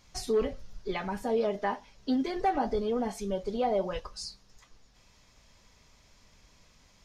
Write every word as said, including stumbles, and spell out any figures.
sur, la más abierta, intenta mantener una simetría de huecos.